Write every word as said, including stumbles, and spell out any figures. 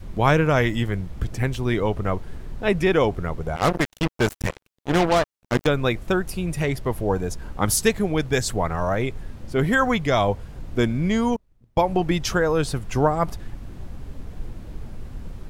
Why did I even potentially open up? I did open up with that. I'm going to keep this take. You know what? I've done like thirteen takes before this. I'm sticking with this one, alright? So here we go. The new Bumblebee trailers have dropped.